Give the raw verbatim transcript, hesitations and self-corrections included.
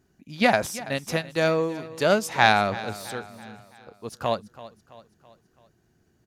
Yes, Nintendo does have a certain, let's call it